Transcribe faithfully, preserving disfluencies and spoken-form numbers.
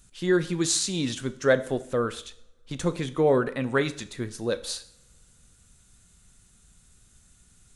Here he was seized with dreadful thirst. He took his gourd and raised it to his lips.